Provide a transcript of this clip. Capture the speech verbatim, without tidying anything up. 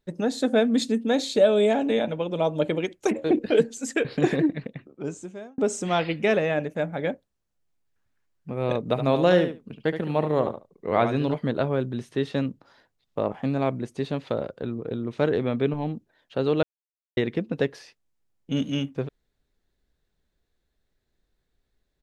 نتمشى فاهم، مش نتمشى قوي يعني يعني برضه العظمه كبرت. بس بس فاهم، بس مع الرجاله يعني فاهم حاجه. آه، ده ده احنا احنا والله والله مش فاكر فاكر مرة مرة عايزين وعايزين نروح من القهوة للبلاي ستيشن، فرايحين نلعب بلاي ستيشن، فالفرق ما بينهم مش عايز اقول لك، ركبنا تاكسي. م- م.